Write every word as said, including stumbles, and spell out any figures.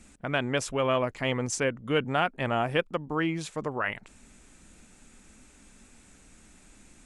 And then Miss Willella came and said good night, and I hit the breeze for the ranch.